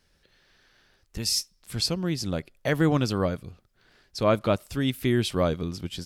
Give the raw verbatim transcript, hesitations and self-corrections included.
There's, for some reason, like, everyone is a rival. So I've got three fierce rivals, which is